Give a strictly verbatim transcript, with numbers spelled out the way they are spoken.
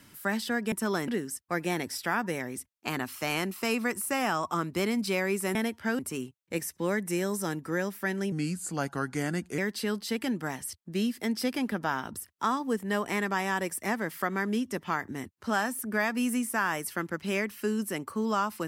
fresh organic produce, organic strawberries, and a fan-favorite sale on Ben and Jerry's organic protein. Explore deals on grill-friendly meats like organic air-chilled chicken breast, beef and chicken kebabs, all with no antibiotics ever from our meat department. Plus, grab easy sides from prepared foods and cool off with